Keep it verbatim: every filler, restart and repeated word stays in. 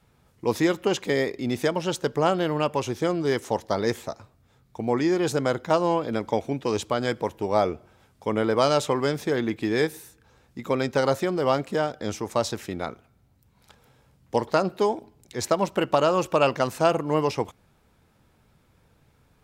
Lo cierto es que iniciamos este plan en una posición de fortaleza, como líderes de mercado en el conjunto de España y Portugal, con elevada solvencia y liquidez y con la integración de Bankia en su fase final. Por tanto, estamos preparados para alcanzar nuevos objetivos.